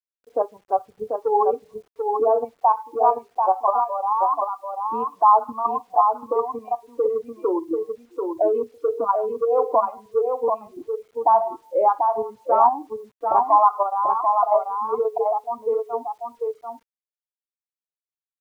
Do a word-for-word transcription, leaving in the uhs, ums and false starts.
depois, depois, e a gente está aqui para colaborar, colaborar e dar as mãos para o crescimento de todos. É isso que eu tenho eu, como eu, como é a posição para colaborar, para colaborar, para que as melhorias aconteçam, aconteçam